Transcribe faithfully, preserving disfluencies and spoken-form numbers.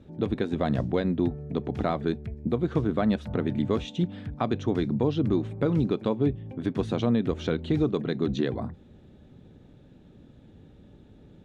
do wykazywania błędu, do poprawy, do wychowywania w sprawiedliwości, aby człowiek Boży był w pełni gotowy, wyposażony do wszelkiego dobrego dzieła.